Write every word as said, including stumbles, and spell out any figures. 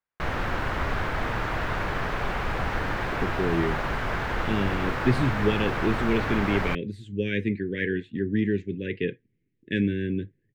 before you. Uh, this is what it, this is what it's going to be about. This is why I think your writers, your readers would like it. And then